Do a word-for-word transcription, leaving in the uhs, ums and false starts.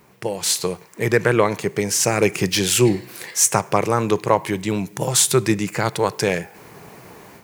posto. Ed è bello anche pensare che Gesù sta parlando proprio di un posto dedicato a te.